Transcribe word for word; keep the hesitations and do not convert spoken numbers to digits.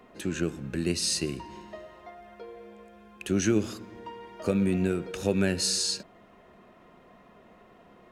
toujours blessé, toujours comme une promesse.